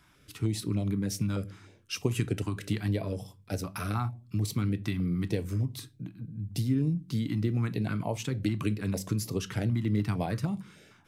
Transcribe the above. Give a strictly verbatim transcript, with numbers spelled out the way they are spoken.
höchst unangemessene Sprüche gedrückt, die einen ja auch, also A, muss man mit dem mit der Wut dealen, die in dem Moment in einem aufsteigt, B, bringt einen das künstlerisch keinen Millimeter weiter.